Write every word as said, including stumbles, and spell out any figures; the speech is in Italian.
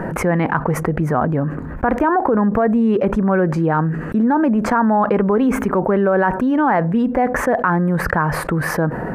a questo episodio. Partiamo con un po' di etimologia. Il nome, diciamo, erboristico, quello latino, è Vitex agnus castus.